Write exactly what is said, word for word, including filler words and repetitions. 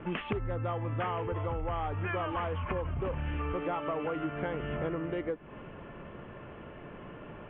some shit cause I was already gonna ride. You got life fucked up, forgot about where you came, and them niggas